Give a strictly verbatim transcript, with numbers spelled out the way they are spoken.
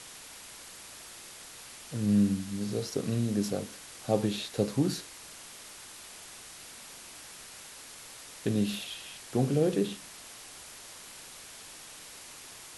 Hm, wieso hast du "mm" gesagt? Habe ich Tattoos? Bin ich dunkelhäutig?